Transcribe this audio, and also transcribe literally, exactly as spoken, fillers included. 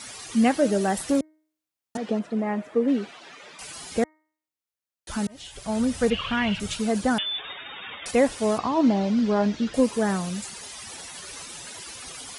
Nevertheless, there was against a man's belief. There was punished only for the crimes which he had done. Therefore all men were on equal grounds.